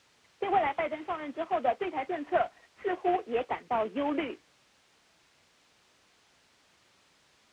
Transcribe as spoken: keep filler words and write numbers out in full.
对未来拜登上任之后的对台政策似乎也感到忧虑。